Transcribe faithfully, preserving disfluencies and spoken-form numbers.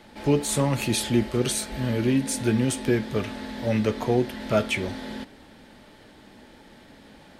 Puts on his slippers and reads the newspaper on the coat patio.